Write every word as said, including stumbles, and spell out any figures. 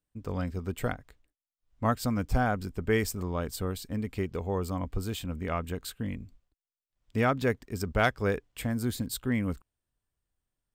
the length of the track. Marks on the tabs at the base of the light source indicate the horizontal position of the object screen. The object is a backlit, translucent screen with